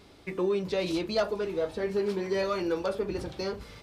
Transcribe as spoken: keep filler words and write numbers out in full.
To inch है, ये भी आपको मेरी वेबसाइट से भी मिल जाएगा और इन नंबर्स पे भी ले सकते हैं।